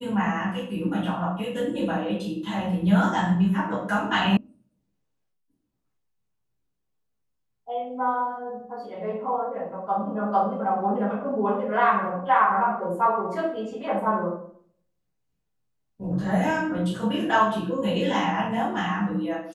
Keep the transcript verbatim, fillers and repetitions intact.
Nhưng mà cái kiểu mà chọn lọc giới tính như vậy á, chị thề thì nhớ là hình như pháp luật cấm mà em. Em ờ, sao chị lại ngây thơ ấy nhỉ, nó cấm thì nó cấm nhưng mà nó muốn thì nó vẫn cứ muốn thì nó làm thì nó vẫn làm, nó làm kiểu sau kiểu trước thì chị biết làm sao được. Ồ thế á, vậy chị không biết đâu, chị cứ nghĩ là nếu mà bị à,